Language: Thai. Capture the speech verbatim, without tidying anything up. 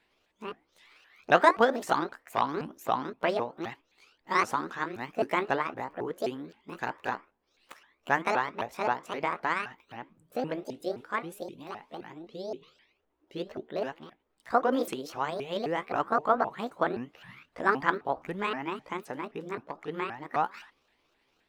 แล้วก็เพิ่มอีกสองสองสองประโยคนะสองคำนะคือการตลาดแบบรู้จริงนะครับกับการตลาดแบบใช้ใช้ data นะครับซึ่งเป็นจริงๆข้อที่สี่นี่แหละเป็นอันที่ที่ถูกเลือกเนี่ยเขาก็มีสี่ช้อยให้เลือกแล้วเขาก็บอกให้คนลองทำปกขึ้นมานะทั้งสไลด์พิมพ์หน้าปกขึ้นมาแล้วก็